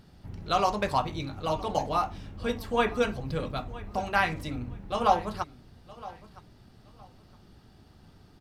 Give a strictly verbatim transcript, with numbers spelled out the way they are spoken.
แล้วเราต้องไปขอพี่อิงเราก็บอกว่าเฮ้ยช่วยเพื่อนผมเถอะแบบต้องได้จริงๆแล้วเราก็ทำ